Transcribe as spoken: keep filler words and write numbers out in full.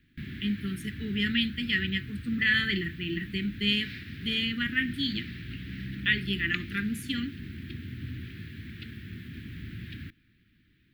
Entonces, obviamente, ya venía acostumbrada de las reglas de, de, de Barranquilla. Al llegar a otra misión,